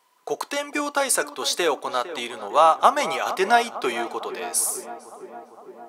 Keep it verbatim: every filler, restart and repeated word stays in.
黒点病対策として行っているのは雨に当てないということです。